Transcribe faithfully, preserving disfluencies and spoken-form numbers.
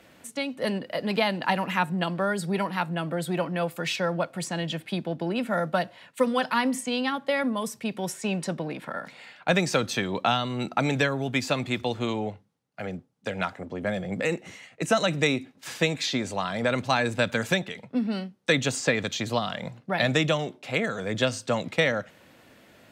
And, and again, I don't have numbers. We don't have numbers. We don't know for sure what percentage of people believe her. But from what I'm seeing out there, most people seem to believe her. I think so too. Um, I mean, there will be some people who, I mean, they're not going to believe anything. And it's not like they think she's lying. That implies that they're thinking. Mm-hmm. They just say that she's lying. Right. And they don't care. They just don't care.